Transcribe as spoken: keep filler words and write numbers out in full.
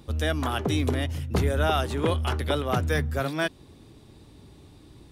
होते माटी में जेरा अजबो अटकल बाते घर में